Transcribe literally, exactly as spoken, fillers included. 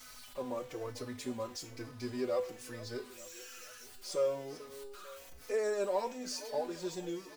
a month or once every two months and div- divvy it up and freeze it. So, and, and all these, all these is a new,